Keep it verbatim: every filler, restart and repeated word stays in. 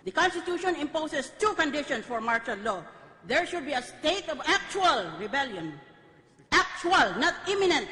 The Constitution imposes two conditions for martial law. There should be a state of actual rebellion. Actual, not imminent